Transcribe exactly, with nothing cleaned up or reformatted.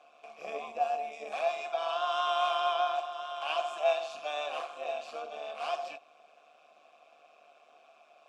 هی دری هی بر از عشق شده مجنون